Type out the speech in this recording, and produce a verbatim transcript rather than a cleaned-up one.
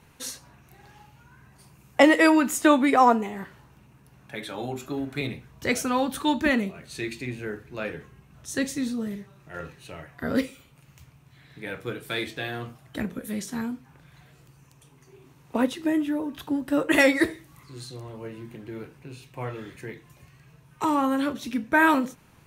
and it would still be on there. Takes an old school penny. Takes like, an old school penny. Like sixties or later. sixties or later. Early, sorry. Early. You gotta put it face down. Gotta put it face down. Why'd you bend your old school coat hanger? This is the only way you can do it. This is part of the trick. Oh, that helps you get balanced.